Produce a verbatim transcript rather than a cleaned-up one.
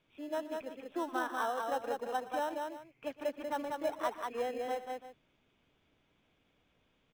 sino que se suma a otra preocupación que es precisamente accidentes